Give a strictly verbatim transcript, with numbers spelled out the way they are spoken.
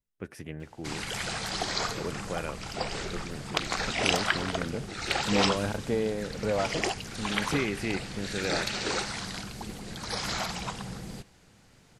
Porque siguen el cubo. O el cuadrado. Ok, sí, entiendo. ¿No lo voy a dejar que rebase? Sí, sí, que se rebase.